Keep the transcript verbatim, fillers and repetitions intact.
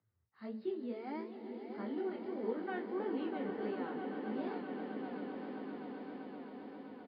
ஐய்யய்ய! கல்லூரிக்கு ஒரு நாள் கூட லீவ் எடுக்கலையா? ஏன்?